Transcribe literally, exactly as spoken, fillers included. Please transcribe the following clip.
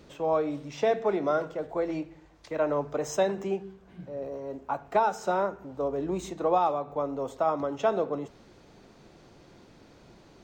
suoi discepoli, ma anche a quelli che erano presenti eh, a casa dove lui si trovava quando stava mangiando con i